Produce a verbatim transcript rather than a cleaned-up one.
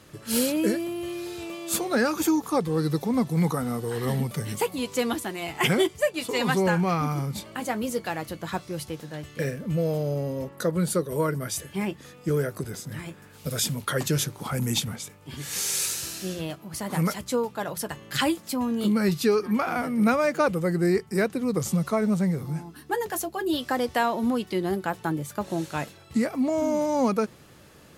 えー、そんな役職変わっただけでこんな来んのかいなと俺は思ったけどさっき言っちゃいましたねさっき言っちゃいました。そうそう、まあ、あじゃあ自らちょっと発表していただいて、えー、もう株主総会終わりまして、はい、ようやくですね、はい、私も会長職を拝命しましてえー、長田社長から長田会長に、まあ、一応、まあ、名前変わっただけでやってることはそんな変わりませんけどね。まあ、なんかそこに行かれた思いというのは何かあったんですか今回。いやもう、うん、私